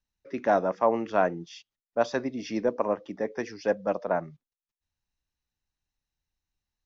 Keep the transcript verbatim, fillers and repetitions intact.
Practicada fa uns anys, va ser dirigida per l'arquitecte Josep Bertran.